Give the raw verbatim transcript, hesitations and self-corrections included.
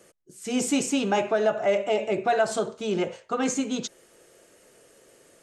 Sì, sì, sì, ma è quella, è- è- è quella sottile. Come si dice?